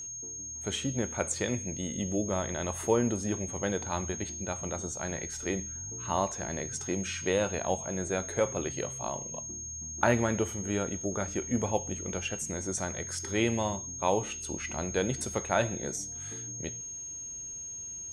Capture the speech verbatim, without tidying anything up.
Verschiedene Patienten, die Iboga in einer vollen Dosierung verwendet haben, berichten davon, dass es eine extrem harte, eine extrem schwere, auch eine sehr körperliche Erfahrung war. Allgemein dürfen wir Iboga hier überhaupt nicht unterschätzen. Es ist ein extremer Rauschzustand, der nicht zu vergleichen ist mit